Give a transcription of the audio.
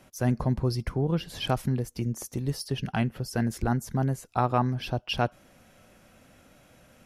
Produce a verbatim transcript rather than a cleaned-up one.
Sein kompositorisches Schaffen lässt den stilistischen Einfluss seines Landsmannes Aram Shadshadj